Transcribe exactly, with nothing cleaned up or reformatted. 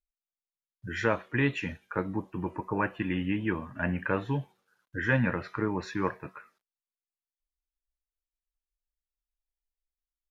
Сжав плечи, как будто бы поколотили ее, а не козу, Женя раскрыла сверток.